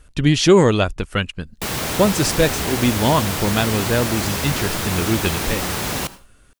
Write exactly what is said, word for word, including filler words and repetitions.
To be sure, laughed the Frenchman. One suspects it will be long before Mademoiselle loses interest in the Rue de la Paix.